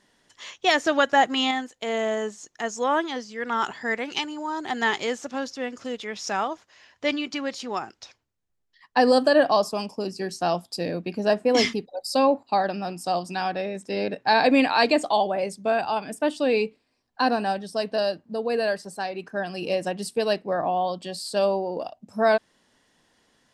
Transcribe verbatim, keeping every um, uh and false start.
Yeah, so what that means is as long as you're not hurting anyone, and that is supposed to include yourself, then you do what you want. I love that it also includes yourself too, because I feel like people are so hard on themselves nowadays, dude. I I mean, I guess always, but um, especially, I don't know, just like the the way that our society currently is. I just feel like we're all just so pro